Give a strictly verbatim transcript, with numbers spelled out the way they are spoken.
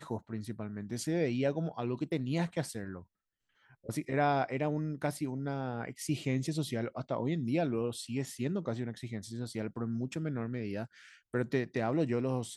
hijos principalmente, se veía como algo que tenías que hacerlo. Así, era, era un, casi una exigencia social, hasta hoy en día luego sigue siendo casi una exigencia social, pero en mucho menor medida. Pero te, te hablo yo los